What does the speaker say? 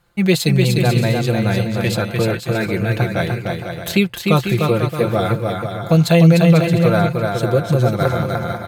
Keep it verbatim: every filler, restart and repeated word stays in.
बेसेननि गाननाय-जोमनाय बेसादफोर नागिरनो थाखाय थ्रिफ्ट बाख्रिफोर एबा कनसाइनमेन्ट बाख्रिफोरा जोबोद मोजां राहा।